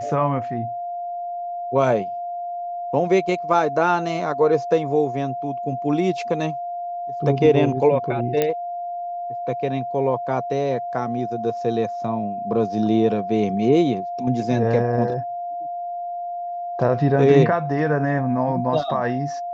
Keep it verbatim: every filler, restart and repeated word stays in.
eleição, meu filho. Uai, vamos ver o que, que vai dar, né? Agora você está envolvendo tudo com política, né? Você está querendo colocar até. Você está querendo colocar até a camisa da seleção brasileira vermelha. Estão dizendo é... que é contra. Tá virando é. brincadeira, né? No nosso então, país.